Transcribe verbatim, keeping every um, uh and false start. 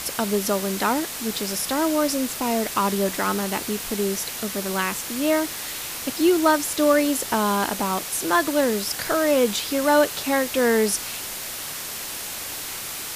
of the Zolan Dart, which is a Star Wars-inspired audio drama that we produced over the last year. If you love stories uh, about smugglers, courage, heroic characters,